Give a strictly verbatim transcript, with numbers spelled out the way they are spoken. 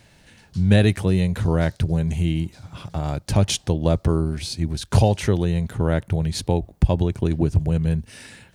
medically incorrect when he uh, touched the lepers. He was culturally incorrect when he spoke publicly with women.